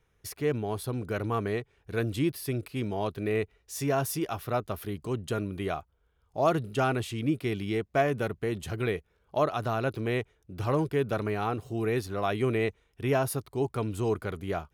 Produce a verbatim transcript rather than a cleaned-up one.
اس کے موسم گرما میں رنجیت سنگھ کی موت نے سیاسی افراتفری کو جنم دیا اور جانشینی کے لیے پے در پے جھگڑے اور عدالت میں دھڑوں کے درمیان خونریز لڑائیوں نے ریاست کو کمزور کر دیا۔